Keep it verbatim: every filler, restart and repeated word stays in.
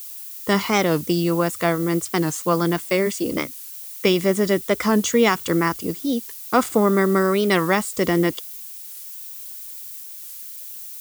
the head of the U S government's Venezuelan Affairs Unit. They visited the country after Matthew Heath, a former Marine arrested and